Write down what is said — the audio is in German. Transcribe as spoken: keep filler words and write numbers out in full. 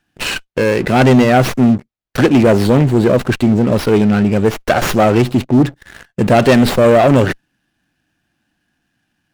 Äh, gerade in der ersten Drittligasaison, wo sie aufgestiegen sind aus der Regionalliga West, das war richtig gut. Da hat der M S V ja auch noch